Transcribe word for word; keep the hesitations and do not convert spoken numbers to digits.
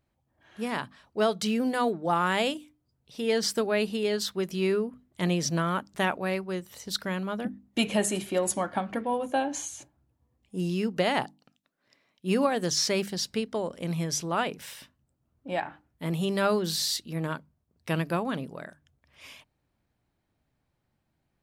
Yeah. Well, do you know why he is the way he is with you and he's not that way with his grandmother? Because he feels more comfortable with us? You bet. You are the safest people in his life. Yeah. And he knows you're not going to go anywhere.